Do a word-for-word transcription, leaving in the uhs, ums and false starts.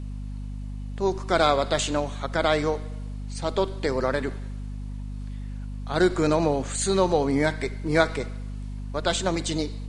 遠くから私の計らいを悟っておられる。歩くのも伏すのも見分け、見分け、私の道に